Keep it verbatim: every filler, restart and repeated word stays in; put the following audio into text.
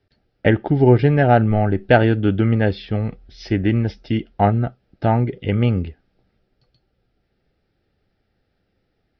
Elle couvre généralement les périodes de domination ces dynasties Han, Tang et Ming.